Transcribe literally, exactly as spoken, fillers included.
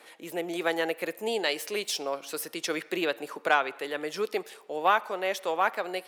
iznajmljivanja nekretnina i slično što se tiče ovih privatnih upravitelja. Međutim, ovako nešto, ovakav neki